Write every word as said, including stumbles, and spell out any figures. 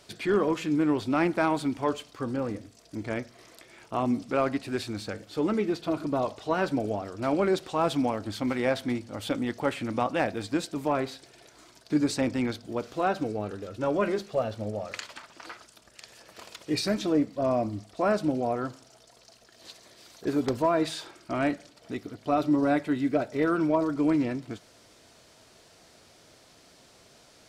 Pure ocean minerals, nine thousand parts per million, okay? Um, but I'll get to this in a second. So let me just talk about plasma water. Now, what is plasma water? Because somebody asked me or sent me a question about that. Does this device do the same thing as what plasma water does? Now, what is plasma water? Essentially, um, plasma water is a device, all right? The plasma reactor, you've got air and water going in.